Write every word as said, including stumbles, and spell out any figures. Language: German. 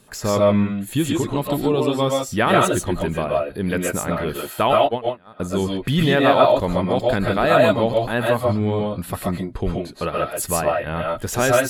haben vier Sekunden auf der Uhr oder sowas. Giannis bekommt den Ball im letzten Angriff. Down, also binärer Outcome. Man braucht keinen Dreier, man braucht einfach nur einen fucking Punkt oder zwei. Ja. Das heißt,